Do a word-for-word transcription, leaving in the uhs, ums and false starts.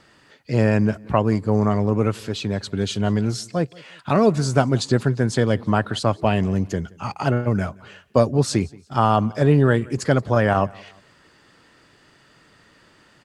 and probably going on a little bit of fishing expedition. I mean, it's like, I don't know if this is that much different than, say, like Microsoft buying LinkedIn. I, I don't know, but we'll see. Um, at any rate, it's going to play out.